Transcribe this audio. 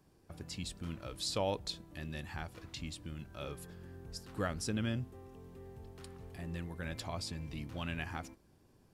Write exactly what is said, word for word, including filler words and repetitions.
half a teaspoon of salt, and then half a teaspoon of ground cinnamon. And then we're going to toss in the one and a half